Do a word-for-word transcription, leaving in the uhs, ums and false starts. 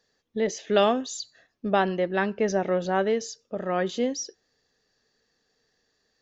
Les flors van de blanques a rosades o roges.